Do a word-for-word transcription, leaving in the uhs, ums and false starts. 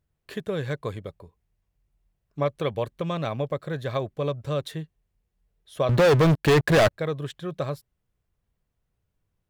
ଦୁଃଖିତ ଏହା କହିବାକୁ, ମାତ୍ର ବର୍ତ୍ତମାନ ଆମ ପାଖରେ ଯାହା ଉପଲବ୍ଧ ଅଛି, ସ୍ୱାଦ ଏବଂ କେକ୍‌ରେ ଆକାର ଦୃଷ୍ଟିରୁ ତାହା